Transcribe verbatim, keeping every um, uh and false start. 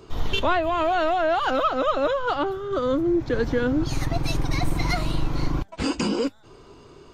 わいわいわいわいわいわい。じゃあじゃあ。やめてください。